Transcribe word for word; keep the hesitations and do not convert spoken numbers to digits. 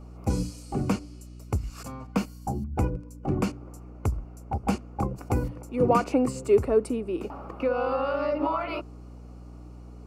You're watching Stuco T V. Good morning.